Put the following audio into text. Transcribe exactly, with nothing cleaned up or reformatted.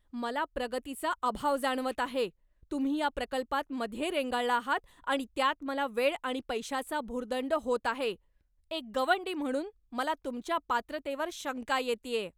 मला प्रगतीचा अभाव जाणवत आहे. तुम्ही या प्रकल्पात मध्ये रेंगाळला आहात आणि त्यात मला वेळ आणि पैशाचा भुर्दंड होत आहे. एक गवंडी म्हणून मला तुमच्या पात्रतेवर शंका येतेय.